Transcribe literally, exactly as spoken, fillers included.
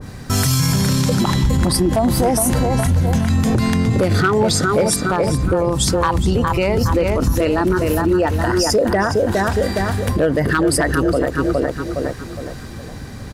Pues entonces dejamos estas dos apliques de porcelana fría casera, los dejamos aquí con la